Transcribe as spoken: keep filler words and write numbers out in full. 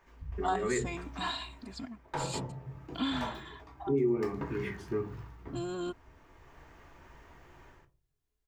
Ay, sí. Ay, Dios mío. Y bueno, listo. Mm.